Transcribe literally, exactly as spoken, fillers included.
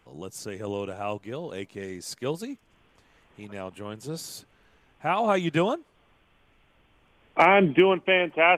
Well, let's say hello to Hal Gill, a k a. Skillsy. He now joins us. Hal, how you doing? I'm doing fantastic.